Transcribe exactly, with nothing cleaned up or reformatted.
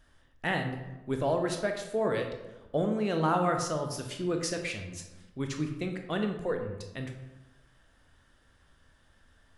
And, with all respect for it, only allow ourselves a few exceptions, which we think unimportant and